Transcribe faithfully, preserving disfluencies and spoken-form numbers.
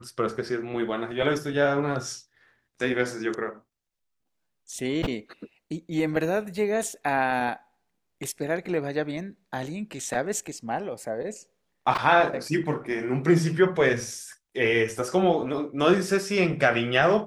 pero es que sí es muy buena. Yo la he visto ya unas seis veces, yo creo. Sí, y, y en verdad llegas a esperar que le vaya bien a alguien que sabes que es malo, ¿sabes? Ajá, sí, porque en un principio, pues, eh, estás como, no, no dices si encariñado,